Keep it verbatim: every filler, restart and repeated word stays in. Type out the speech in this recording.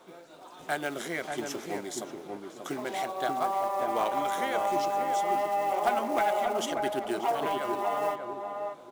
انا الغير كي نشوفهم يصلوا كل من حتى الغير كي نشوفهم يصلوا انا مو على كي واش حبيتوا ديروا